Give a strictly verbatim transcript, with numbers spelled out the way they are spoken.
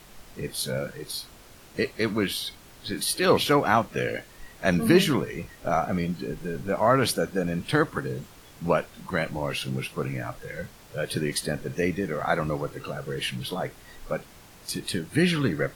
It's uh, it's it, it was it's still so out there, and mm-hmm. visually, uh, I mean, the the artists that then interpreted what Grant Morrison was putting out there, uh, to the extent that they did, or I don't know what the collaboration was like, but to to visually rep-